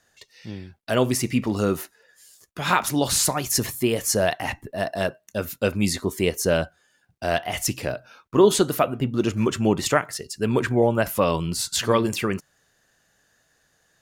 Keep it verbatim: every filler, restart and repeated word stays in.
Mm. And obviously people have perhaps lost sight of theatre, ep- uh, of, of musical theatre uh, etiquette, but also the fact that people are just much more distracted. They're much more on their phones, scrolling through